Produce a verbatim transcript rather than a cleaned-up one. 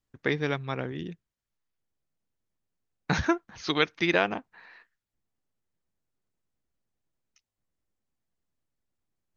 El País de las Maravillas. Super tirana.